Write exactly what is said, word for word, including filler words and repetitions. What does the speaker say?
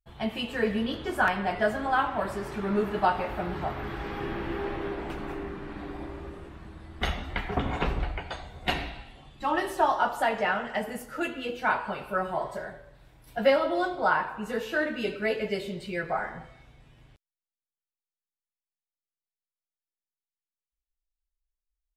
and feature a unique design that doesn't allow horses to remove the bucket from the hook. Don't install upside down, as this could be a trap point for a halter. Available in black, these are sure to be a great addition to your barn.